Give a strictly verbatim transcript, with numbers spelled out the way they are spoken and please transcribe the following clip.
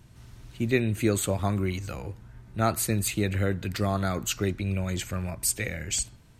He didn't feel so hungry, though, not since he had heard the drawn-out scraping noise from upstairs.